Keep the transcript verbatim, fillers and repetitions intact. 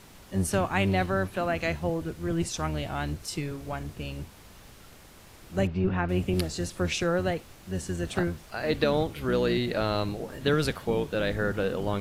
And so I never feel like I hold really strongly on to one thing. Like, do you have anything that's just for sure, like, this is a truth? I don't really. Um, there was a quote that I heard a, a long